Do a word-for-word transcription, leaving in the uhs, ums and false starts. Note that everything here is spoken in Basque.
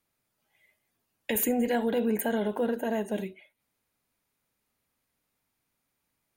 Ezin dira gure biltzar orokorretara etorri.